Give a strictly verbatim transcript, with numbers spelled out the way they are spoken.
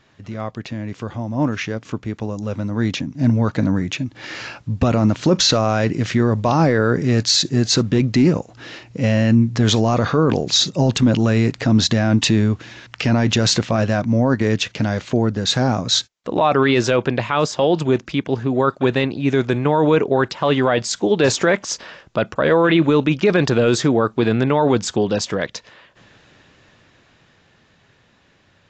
the opportunity for home ownership for people that live in the region and work in the region. But on the flip side, if you're a buyer, it's it's a big deal. And there's a lot of hurdles. Ultimately, it comes down to, can I justify that mortgage? Can I afford this house? The lottery is open to households with people who work within either the Norwood or Telluride school districts, but priority will be given to those who work within the Norwood School District.